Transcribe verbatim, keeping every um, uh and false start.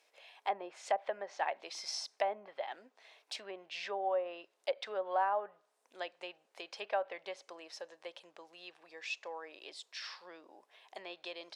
and they set them aside. They suspend them to enjoy, to allow, like, they, they take out their disbelief so that they can believe your story is true, and they get into